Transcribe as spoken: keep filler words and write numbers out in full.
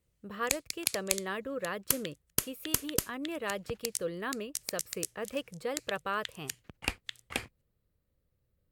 भारत के तमिलनाडु राज्य में किसी भी अन्य राज्य की तुलना में सबसे अधिक जलप्रपात हैं।